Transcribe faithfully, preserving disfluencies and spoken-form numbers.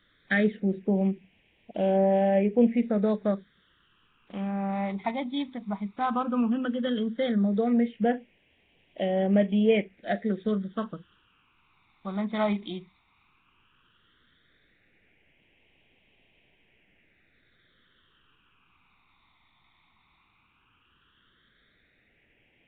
عايش في وسطهم، آه يكون في صداقة. آه الحاجات دي بت- بحسها برضو مهمة جدا للإنسان. الموضوع مش بس آه ماديات أكل وشرب فقط. ولا أنت رأيك إيه؟